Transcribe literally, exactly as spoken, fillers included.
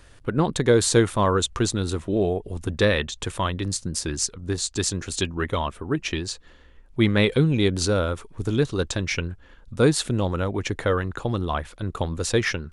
but not to go so far as prisoners of war or the dead to find instances of this disinterested regard for riches, we may only observe with a little attention those phenomena which occur in common life and conversation,